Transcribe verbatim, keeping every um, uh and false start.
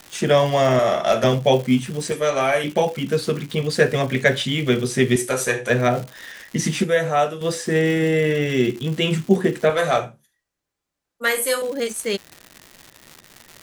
tirar uma, a dar um palpite, você vai lá e palpita sobre quem você é. Tem um aplicativo, aí você vê se tá certo ou errado. E se tiver errado, você entende por que que tava errado. Mas eu receio